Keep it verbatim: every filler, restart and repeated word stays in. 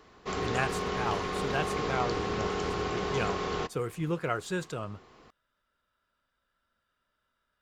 And that's the power. So that's the power of the, you know. So if you look at our system,